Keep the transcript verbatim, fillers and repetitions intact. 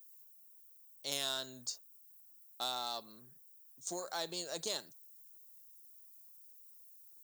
And, um, for, I mean, again,